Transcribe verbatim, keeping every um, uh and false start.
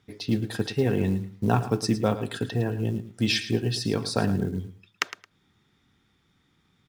Objektive Kriterien, nachvollziehbare Kriterien, wie schwierig sie auch sein mögen.